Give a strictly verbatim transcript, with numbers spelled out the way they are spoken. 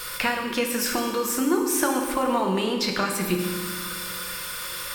Claro que esses fundos não são formalmente classificados.